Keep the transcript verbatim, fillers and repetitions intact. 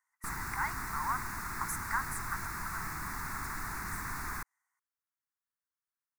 Geigenbauer aus einem ganz anderen Bereich.